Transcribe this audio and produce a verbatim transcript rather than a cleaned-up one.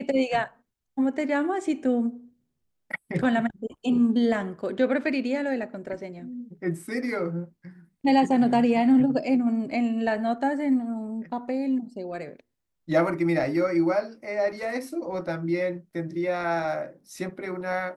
Que te diga, ¿cómo te llamas? Y tú con la mente en blanco. Yo preferiría lo de la contraseña. ¿En serio? Me las anotaría en un, lugar- en un, en las notas, en un papel, no sé, whatever. Ya, porque mira, yo igual eh, haría eso o también tendría siempre una